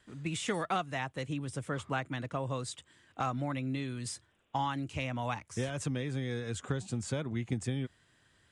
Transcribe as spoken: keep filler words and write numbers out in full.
be sure of that, that he was the first black man to co-host uh, Morning News on K M O X. Yeah, it's amazing. As Kristen said, we continue